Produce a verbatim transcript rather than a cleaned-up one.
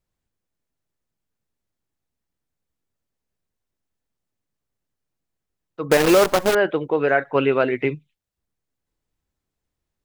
तो बेंगलोर पसंद है तुमको, विराट कोहली वाली टीम?